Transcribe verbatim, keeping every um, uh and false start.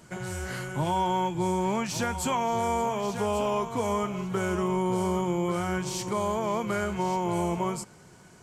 آغوشتو با کن برو اشکام ما